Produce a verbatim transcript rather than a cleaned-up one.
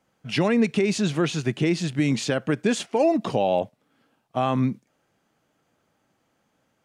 joining the cases versus the cases being separate. This phone call, um,